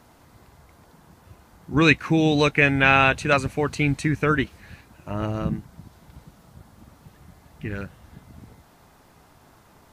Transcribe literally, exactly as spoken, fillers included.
Really cool looking uh, two thousand fourteen two thirty. Um, get a